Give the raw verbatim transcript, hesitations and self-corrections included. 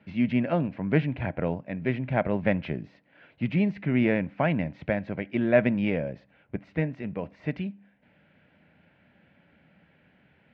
Eugene Ng from Vision Capital and Vision Capital Ventures. Eugene's career in finance spans over eleven years, with stints in both Citi